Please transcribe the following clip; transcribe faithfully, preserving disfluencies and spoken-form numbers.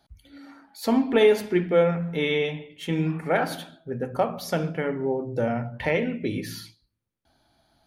Some players prepare a chin rest with the cup centered over the tailpiece.